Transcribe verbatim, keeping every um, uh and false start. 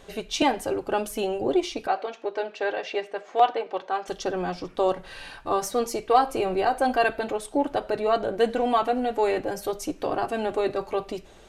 eficiență, lucrăm singuri și că atunci putem cere și este foarte important să cerem ajutor. Sunt situații în viață în care pentru o scurtă perioadă de drum avem nevoie de însoțitor, avem nevoie de ocrotitor.